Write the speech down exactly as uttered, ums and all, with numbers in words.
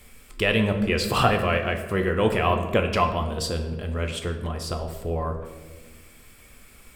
getting a P S five, I, I figured, okay, I'm gonna jump on this and, and registered myself for